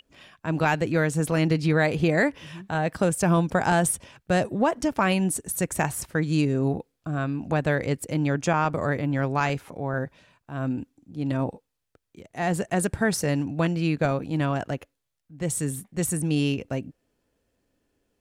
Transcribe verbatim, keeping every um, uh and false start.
I'm glad that yours has landed you right here, uh, close to home for us. But what defines success for you, um, whether it's in your job or in your life or, um, you know, as as a person? When do you go, you know what, like this is this is me, like